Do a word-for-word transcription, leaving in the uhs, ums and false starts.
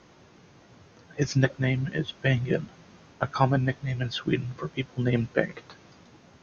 His nickname is "Bengen", a common nickname in Sweden for people named Bengt.